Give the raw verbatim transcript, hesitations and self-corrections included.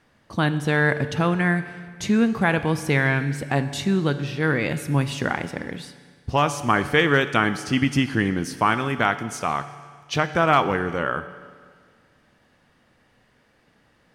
cleanser, a toner, two incredible serums, and two luxurious moisturizers. Plus, my favorite, Dime's T B T cream is finally back in stock. Check that out while you're there.